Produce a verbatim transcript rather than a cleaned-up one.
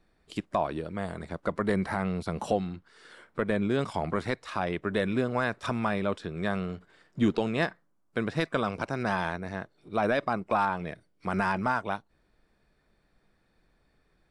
คิดต่อเยอะมากนะครับกับประเด็นทางสังคมประเด็นเรื่องของประเทศไทยประเด็นเรื่องว่าทำไมเราถึงยังอยู่ตรงเนี้ยเป็นประเทศกำลังพัฒนานะฮะรายได้ปานกลางเนี่ยมานานมากแล้ว